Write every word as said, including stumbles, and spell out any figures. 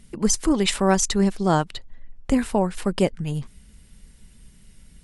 It was foolish for us to have loved. Therefore forget me.